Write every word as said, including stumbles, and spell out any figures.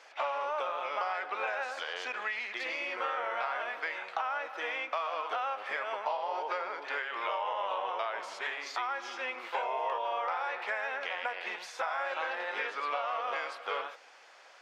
of my blessed Redeemer. I think, I think of, of him all the day long. I sing, I sing for I cannot keep silent. His love is perfect.